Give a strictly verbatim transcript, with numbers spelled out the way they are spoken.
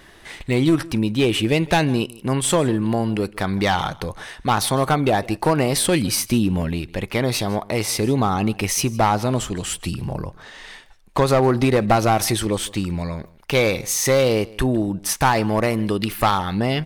Negli ultimi dieci venti anni non solo il mondo è cambiato, ma sono cambiati con esso gli stimoli, perché noi siamo esseri umani che si basano sullo stimolo. Cosa vuol dire basarsi sullo stimolo? Che se tu stai morendo di fame,